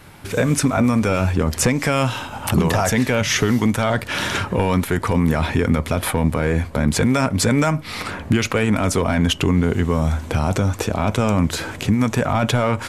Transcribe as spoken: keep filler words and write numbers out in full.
Zum anderen der Jörg Zenker. Hallo Herr Zenker, schönen guten Tag und willkommen ja hier in der Plattform bei beim Sender im Sender. Wir sprechen also eine Stunde über Theater, Theater und Kindertheater